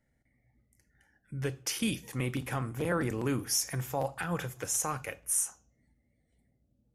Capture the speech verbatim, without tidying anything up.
The teeth may become very loose and fall out of the sockets.